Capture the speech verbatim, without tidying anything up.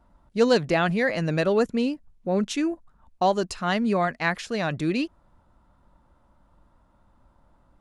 You'll live down here in the middle with me, won't you? All the time you aren't actually on duty?